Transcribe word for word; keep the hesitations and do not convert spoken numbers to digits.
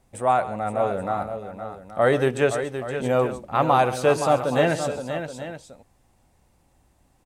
right when I know they're not. Or either just, you know, I might have said something innocent.